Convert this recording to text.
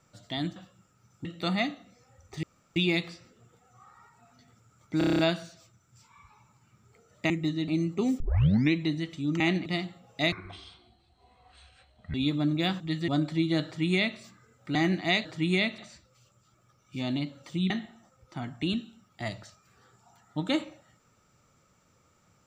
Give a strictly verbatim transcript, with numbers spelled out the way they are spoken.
Ten तो है three x plus ten digit into unit digit unit है x, तो ये बन गया डिजिट वन थ्री जा three x plan x three x यानी थ्री थर्टीन एक्स। ओके